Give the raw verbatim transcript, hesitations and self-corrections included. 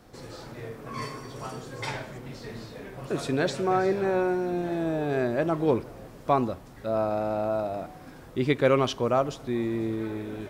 Το συναίσθημα είναι ένα γκολ, πάντα. Είχε καιρό να σκοράρω στη,